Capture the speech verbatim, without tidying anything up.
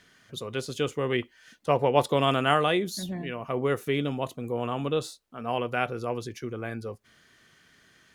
episode. This is just where we talk about what's going on in our lives, mm-hmm. you know, how we're feeling, what's been going on with us, and all of that is obviously through the lens of